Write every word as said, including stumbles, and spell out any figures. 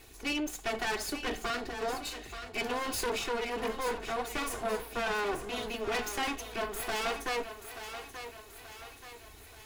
streams that are super fun to watch and also show you the whole process of uh, building websites from start